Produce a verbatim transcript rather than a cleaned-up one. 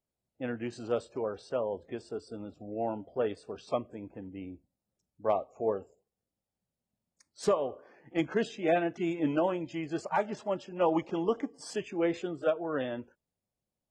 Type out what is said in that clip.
introduces us to ourselves, gets us in this warm place where something can be brought forth. So, in Christianity, in knowing Jesus, I just want you to know we can look at the situations that we're in